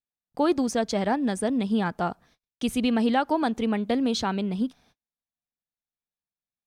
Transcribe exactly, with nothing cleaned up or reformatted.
कोई दूसरा चेहरा नजर नहीं आता। किसी भी महिला को मंत्रिमंडल में शामिल नहीं